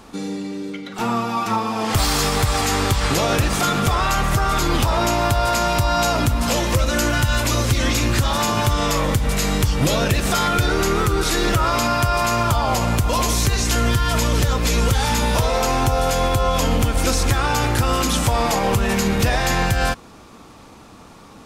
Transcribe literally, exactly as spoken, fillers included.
What if I'm far from home? Oh brother, I will hear you call. What if I lose it all? Oh sister, I will help you out. Oh, if the sky comes falling down.